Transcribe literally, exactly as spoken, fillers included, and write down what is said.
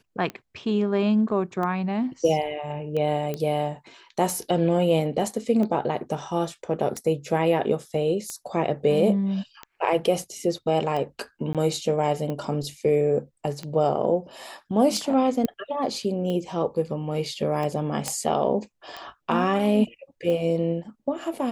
like peeling or dryness. Yeah, yeah, yeah. That's annoying. That's the thing about like the harsh products, they dry out your face quite a bit. Mm. But I guess this is where like moisturizing comes through as well. Okay. Moisturizing, I actually need help with a moisturizer myself. I Mm. have been, what have I